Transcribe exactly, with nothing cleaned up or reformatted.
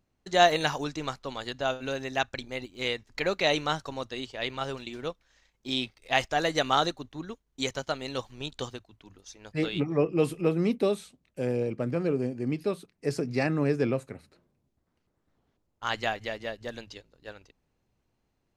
Ya en las últimas tomas, yo te hablo de la primera, creo que hay más, como te dije, hay más de un libro. Y ahí está la llamada de Cthulhu y está también los mitos de Cthulhu, si no Sí, estoy... lo- lo- los, los mitos, eh, el panteón de, de- de mitos, eso ya no es de Lovecraft. Ah, ya, ya, ya, ya lo entiendo, ya lo entiendo.